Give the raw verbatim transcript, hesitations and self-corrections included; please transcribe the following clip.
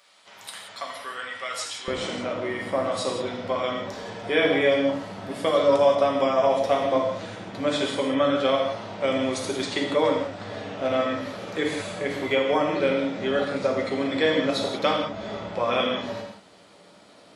come through any bad situation that we find ourselves in. But um, yeah, we um, we felt a little hard done by at half time. But the message from the manager um, was to just keep going. And um, if if we get one, then he reckons that we can win the game, and that's what we've done. But um,